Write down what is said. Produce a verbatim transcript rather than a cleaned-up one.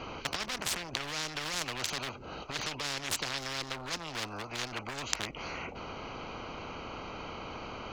I remember seeing Duran Duran. There was sort of a little band used to hang around the Rum Runner at the end of Broad Street.